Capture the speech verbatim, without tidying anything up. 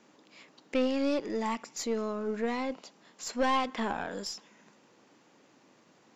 Billy likes your red sweaters.